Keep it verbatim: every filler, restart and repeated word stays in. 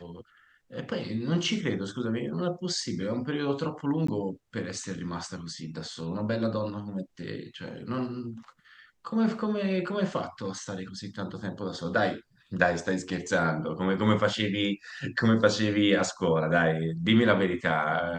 E poi non ci credo, scusami, non è possibile, è un periodo troppo lungo per essere rimasta così da sola, una bella donna come te, cioè, non... come, come- come hai fatto a stare così tanto tempo da sola? Dai, dai, stai scherzando, come, come facevi, come facevi a scuola, dai, dimmi la verità.